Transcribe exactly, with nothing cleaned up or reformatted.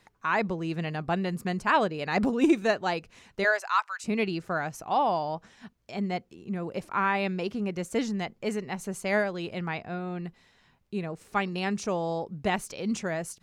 I believe in an abundance mentality, and I believe that like there is opportunity for us all, and that, you know, if I am making a decision that isn't necessarily in my own, you know, financial best interest,